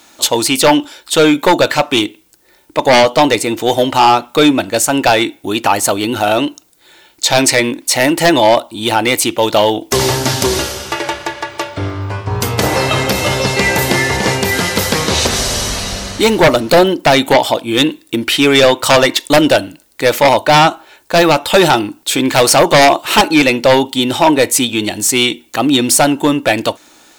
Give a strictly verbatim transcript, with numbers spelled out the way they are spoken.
措施中最高嘅級別。不過當地政府恐怕居民嘅生計會大受影響。詳情請聽我以下呢一次報道。英國倫敦帝國學院 Imperial College London 嘅科學家計劃推行全球首個刻意令到健康嘅志願人士感染新冠病毒。